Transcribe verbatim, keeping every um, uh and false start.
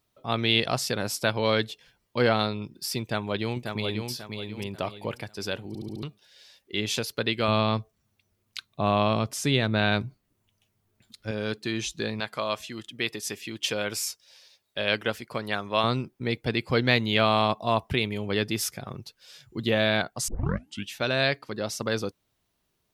ami azt jelezte, hogy olyan szinten vagyunk, mint, vagyunk, mint, mint akkor kétezer-húszban, és ez pedig a, a cé em e tőzsdének a bé té cé Futures grafikonján van, mégpedig, hogy mennyi a, a prémium vagy a discount. Ugye a ügyfelek, vagy a szabályozott